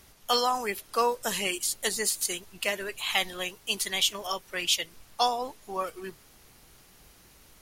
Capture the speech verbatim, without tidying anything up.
Along with Go Ahead's existing Gatwick Handling International operation, all were rebranded.